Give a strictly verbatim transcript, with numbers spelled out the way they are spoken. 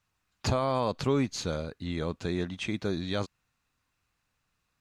To o trójce i o tej elicie i to ja